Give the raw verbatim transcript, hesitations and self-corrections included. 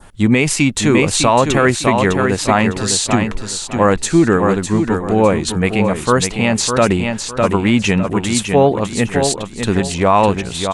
You may see, too, may a solitary see, too, figure solitary with a scientist's stoop, or a tutor or with a group of boys making a first-hand study of a region which is full of interest to the geologist.